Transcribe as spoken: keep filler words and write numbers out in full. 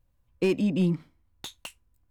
e ɗiɗi.